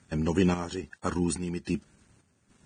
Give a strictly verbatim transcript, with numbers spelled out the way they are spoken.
novináři a různými typy.